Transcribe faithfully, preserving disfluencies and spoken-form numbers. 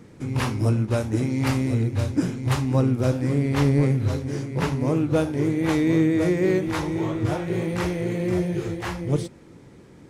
أم البنين أم البنين أم البنين